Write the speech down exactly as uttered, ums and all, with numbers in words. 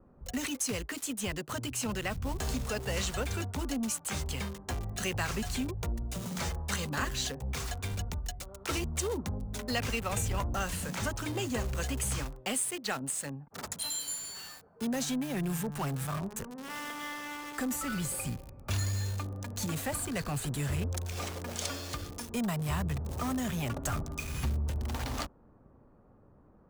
Le rituel quotidien de protection de la peau qui protège votre peau des moustiques. Pré-barbecue, pré-marche, pré-tout. La prévention offre votre meilleure protection. S C Johnson. Imaginez un nouveau point de vente comme celui-ci, qui est facile à configurer et maniable en un rien de temps.